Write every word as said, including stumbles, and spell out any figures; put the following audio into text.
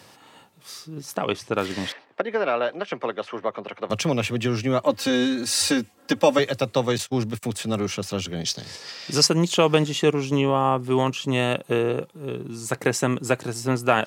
stałej Straży Granicznej. Panie generale, na czym polega służba kontraktowa? Czym ona się będzie różniła od y, typowej, etatowej służby funkcjonariusza Straży Granicznej? Zasadniczo będzie się różniła wyłącznie y, y, z zakresem, zakresem zda-